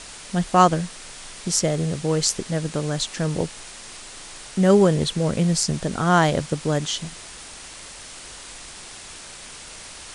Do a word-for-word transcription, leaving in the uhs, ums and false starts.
"My father," he said in a voice that nevertheless trembled, "no one is more innocent than I of the bloodshed."